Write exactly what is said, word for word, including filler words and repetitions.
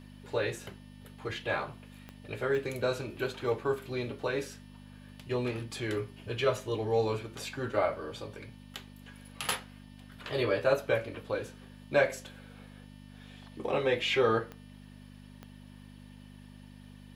place, push down. And if everything doesn't just go perfectly into place, you'll need to adjust the little rollers with a screwdriver or something. Anyway, that's back into place. Next, you want to make sure